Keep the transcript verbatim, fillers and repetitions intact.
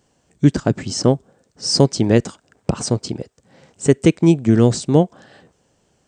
ultra puissant, centimètre par centimètre. Cette technique du lancement